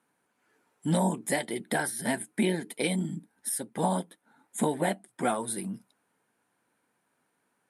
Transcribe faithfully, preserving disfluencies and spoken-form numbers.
Note that it does have built-in support for web browsing.